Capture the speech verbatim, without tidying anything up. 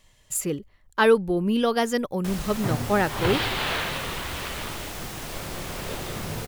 ছিল আৰু বমি লগা যেন অনুভৱ নকৰাকৈ